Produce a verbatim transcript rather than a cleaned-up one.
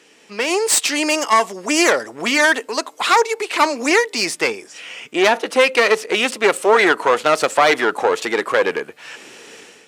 Mainstreaming of weird. Weird. Look, how do you become weird these days? You have to take, a, it's, it used to be a four-year course, now it's a five-year course to get accredited.